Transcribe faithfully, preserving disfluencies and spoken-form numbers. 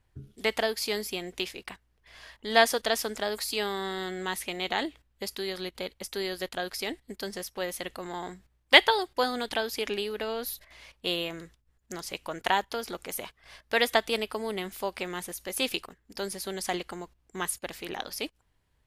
de traducción científica. Las otras son traducción más general, estudios, liter- estudios de traducción. Entonces puede ser como de todo. Puede uno traducir libros, em, no sé, contratos, lo que sea. Pero esta tiene como un enfoque más específico. Entonces uno sale como más perfilado, ¿sí?